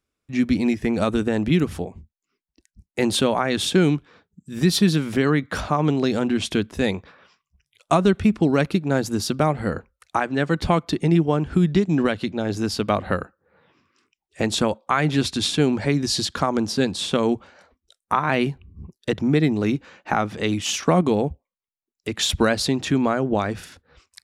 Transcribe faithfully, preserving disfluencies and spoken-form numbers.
Could you be anything other than beautiful? And so I assume this is a very commonly understood thing. Other people recognize this about her. I've never talked to anyone who didn't recognize this about her. And so I just assume, hey, this is common sense. So I, admittingly, have a struggle expressing to my wife